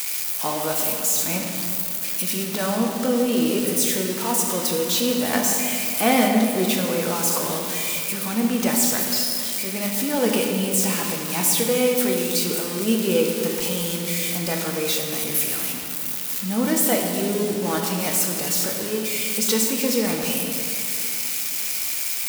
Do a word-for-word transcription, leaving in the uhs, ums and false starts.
all the things, right? If you don't believe it's truly possible to achieve this and reach your weight loss goal, you're going to be desperate. You're going to feel like it needs to happen yesterday for you to alleviate the pain and deprivation that you're feeling. Notice that you wanting it so desperately is just because you're in pain.